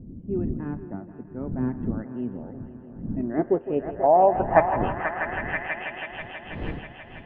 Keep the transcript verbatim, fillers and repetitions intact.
He would ask us to go back to our easels and replicate all the techniques